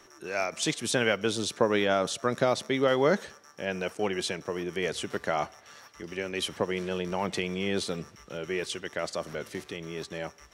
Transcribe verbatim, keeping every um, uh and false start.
uh, sixty percent of our business is probably uh, sprint car speedway work, and the forty percent probably the V eight Supercar. You'll be doing these for probably nearly nineteen years, and uh, V eight Supercar stuff about fifteen years now.